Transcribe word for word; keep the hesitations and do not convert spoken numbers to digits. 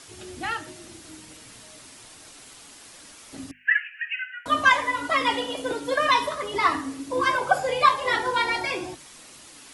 Yan! Kung paano na lang tayo naging sunod-sunod sa kanila, kung anong gusto nila ginagawa natin.